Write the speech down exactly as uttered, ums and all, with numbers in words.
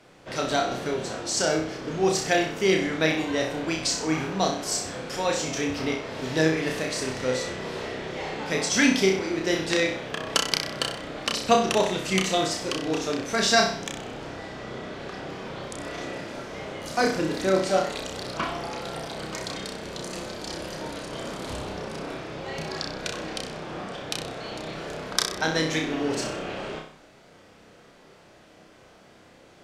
comes out of the filter. So the water can in theory remain in there for weeks or even months prior to you drinking it with no ill effects to the person. Okay, to drink it, what you would then do is pump the bottle a few times to put the water under pressure, open the filter, and then drink the water.